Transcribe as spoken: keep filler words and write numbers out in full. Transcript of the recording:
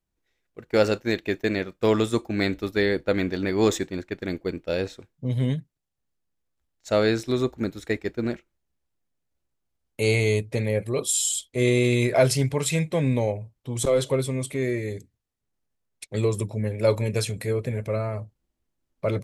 porque vas a tener que tener todos los documentos de, también del negocio, tienes que tener en cuenta eso. Ujú. ¿Sabes los documentos que hay que tener? Eh, tenerlos. Eh, al cien por ciento no. ¿Tú sabes cuáles son los que, los documentos, la documentación que debo tener para, para el